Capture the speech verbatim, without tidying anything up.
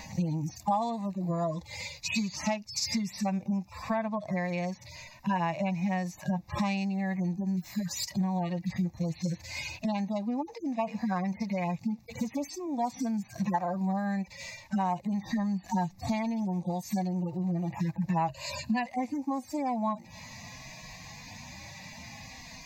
things all over the world. She's hiked to some incredible areas uh, and has uh, pioneered and been first in a lot of different places. And uh, we wanted to invite her on today, I think, because there's some lessons that are learned uh, in terms of planning and goal setting that we want to talk about. But I think mostly I want